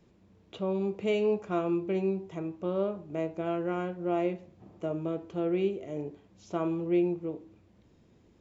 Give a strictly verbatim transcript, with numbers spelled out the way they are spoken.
Chong Pang Combined Temple Margaret Drive Dormitory and Surin Road